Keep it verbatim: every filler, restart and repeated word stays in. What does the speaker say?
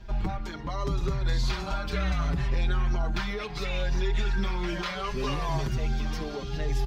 Popping ballers of that shit, and all my real blood niggas know where I'm from. Let me take you to a place